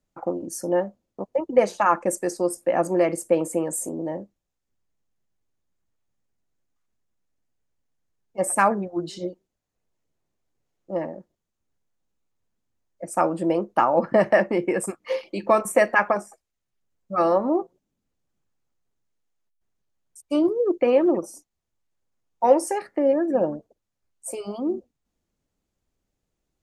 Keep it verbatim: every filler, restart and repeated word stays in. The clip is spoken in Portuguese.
com isso, né? Não tem que deixar que as pessoas, as mulheres pensem assim, né? É saúde, é, é saúde mental, é mesmo. E quando você tá com as... Vamos, sim, temos, com certeza. Sim,